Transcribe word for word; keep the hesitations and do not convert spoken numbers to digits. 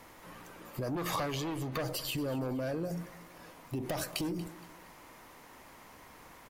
La naufragée vaut particulièrement mal des parquets